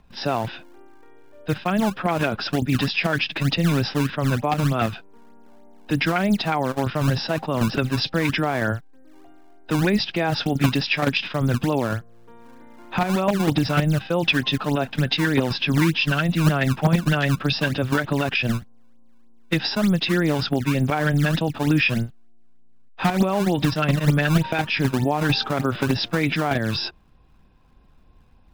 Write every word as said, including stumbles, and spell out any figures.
self. The final products will be discharged continuously from the bottom of the drying tower or from the cyclones of the spray dryer. The waste gas will be discharged from the blower. Highwell will design the filter to collect materials to reach ninety-nine point nine percent of recollection. If some materials will be environmental pollution, Highwell will design and manufacture the water scrubber for the spray dryers.